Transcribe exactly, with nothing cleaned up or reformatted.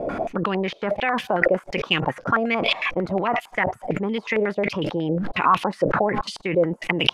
We're going to shift our focus to campus climate and to what steps administrators are taking to offer support to students and the